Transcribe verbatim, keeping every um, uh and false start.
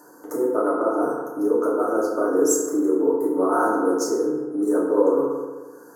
Ke Pakapaka nyo Kabakas Palace kiyubo i mwaka alip acel mia aboro